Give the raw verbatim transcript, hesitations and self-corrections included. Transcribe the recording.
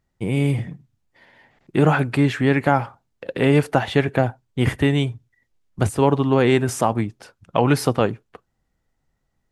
ايه، يروح الجيش ويرجع، إيه يفتح شركة يختني، بس برضه اللي هو ايه لسه عبيط او لسه طيب.